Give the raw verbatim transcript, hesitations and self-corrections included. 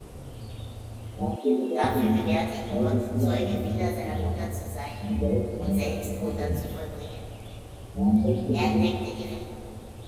Und dafür gewährt die Not, Zeuge vieler seiner Mutter zu sein und Selbstwunder zu vollbringen. Er entdeckte ihre